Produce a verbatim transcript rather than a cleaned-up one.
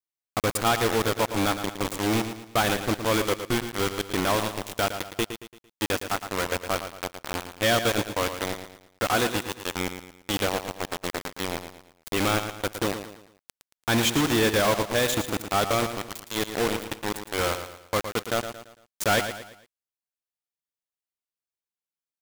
Aber Tage oder Wochen nach dem Konsum bei einer Kontrolle überprüft wird, wird genauso vom Staat gekriegt, wie das aktuell der Fall ist. Eine herbe Enttäuschung für alle, die sich eben wieder hoffentlich beziehen. Thema Inflation. Eine Studie der Europäischen Zentralbank und des I F O-Instituts für Volkswirtschaft zeigt,